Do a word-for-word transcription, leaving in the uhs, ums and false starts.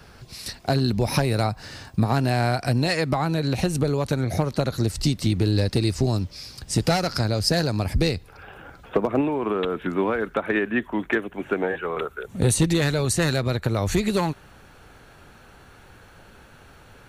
البحيرة. معنا النائب عن الحزب الوطني الحر طارق الفتيتي بالتليفون. سي طارق اهلا وسهلا مرحبا. صباح النور سي زهير، تحية ليك وكافة مستمعي جوهر. يا سيدي اهلا وسهلا بارك الله فيك. دونك